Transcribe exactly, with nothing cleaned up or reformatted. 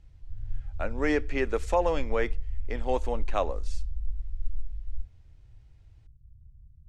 and reappeared the following week in Hawthorn colours.